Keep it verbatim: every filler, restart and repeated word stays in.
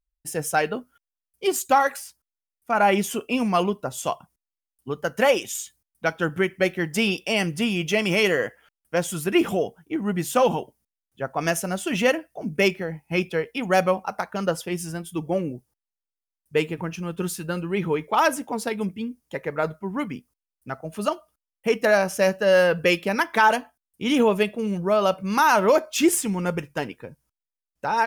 Seidel. E Starks fará isso em uma luta só. Luta três. doutor Britt Baker, D M D e Jamie Hayter versus Riho e Ruby Soho. Já começa na sujeira, com Baker, Hayter e Rebel atacando as faces antes do gongo. Baker continua trucidando Riho e quase consegue um pin, que é quebrado por Ruby. Na confusão, Hayter acerta Baker na cara e Riho vem com um roll-up marotíssimo na britânica. Tá